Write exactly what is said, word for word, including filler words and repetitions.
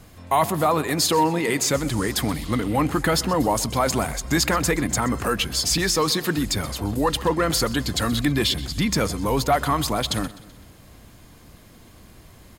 Offer valid in-store only eight seven to eight twenty. Limit one per customer while supplies last. Discount taken at time of purchase. See associate for details. Rewards program subject to terms and conditions. Details at Lowe's dot com slash term.